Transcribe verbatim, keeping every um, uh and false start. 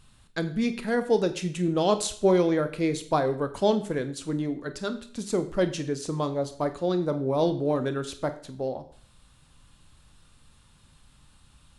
And be careful that you do not spoil your case by overconfidence when you attempt to sow prejudice among us by calling them well-born and respectable.